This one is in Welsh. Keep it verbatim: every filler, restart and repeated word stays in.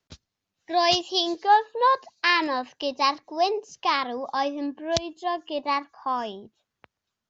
Roedd hi'n gyfnod anodd gyda'r gwynt garw oedd yn brwydro gyda'r coed.